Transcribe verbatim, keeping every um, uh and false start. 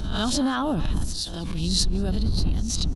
Not an hour passed without bringing some new evidence against him.